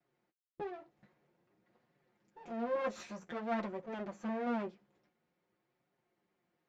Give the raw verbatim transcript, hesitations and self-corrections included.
Ты не можешь разговаривать, надо со мной.